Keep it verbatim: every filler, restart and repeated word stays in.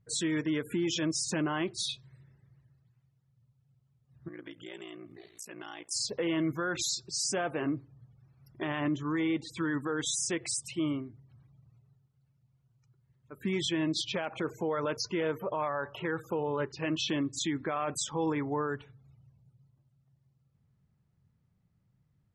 to the Ephesians tonight. We're going to begin in tonight in verse seven and read through verse sixteen. Ephesians chapter four, let's give our careful attention to God's holy word.